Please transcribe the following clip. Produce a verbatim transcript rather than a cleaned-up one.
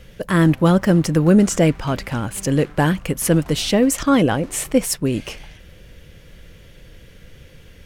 And welcome to the Women's Day podcast, a look back at some of the show's highlights this week.